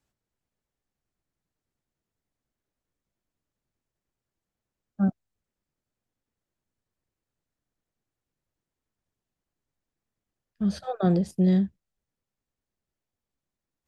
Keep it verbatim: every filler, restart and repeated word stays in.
うん。あ、そうなんですね。